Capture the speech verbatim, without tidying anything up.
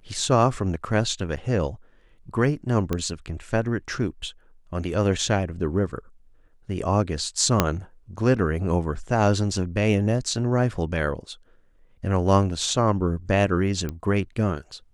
he saw from the crest of a hill great numbers of Confederate troops on the other side of the river, the August sun glittering over thousands of bayonets and rifle barrels, and along the somber batteries of great guns.